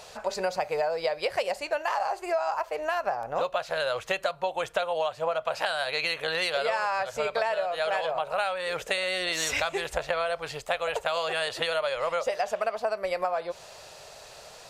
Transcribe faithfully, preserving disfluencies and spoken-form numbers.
pues se nos ha quedado ya vieja y ha sido nada, ha sido hace nada, ¿no? No pasa nada, usted tampoco está como la semana pasada, ¿qué quiere que le diga? Ya, ¿no? Sí, claro, pasada, ya claro. Una voz más grave, usted, y sí. En cambio esta semana pues está con esta voz ya de señora mayor, ¿no? Pero... Sí, la semana pasada me llamaba yo...